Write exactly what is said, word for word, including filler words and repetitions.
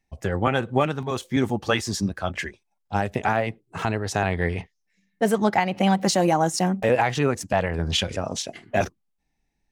there. One of one of the most beautiful places in the country. I think I one hundred percent agree. Does it look anything like the show Yellowstone? It actually looks better than the show Yellowstone. Yeah.